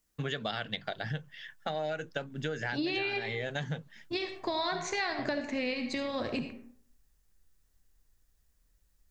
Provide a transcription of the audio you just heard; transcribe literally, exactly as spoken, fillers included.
मुझे बाहर निकाला और तब जो ध्यान में ये जान आई है ना। ये कौन से अंकल थे जो इत